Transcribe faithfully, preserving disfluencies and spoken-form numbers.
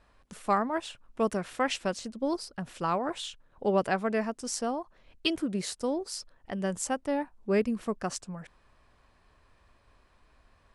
The farmers brought their fresh vegetables and flowers, or whatever they had to sell, into these stalls and then sat there waiting for customers.